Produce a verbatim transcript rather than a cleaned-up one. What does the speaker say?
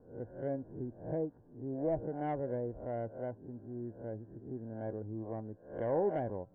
and he takes yet another day for us Russian Jews. Uh, he's receiving the medal. He won the gold medal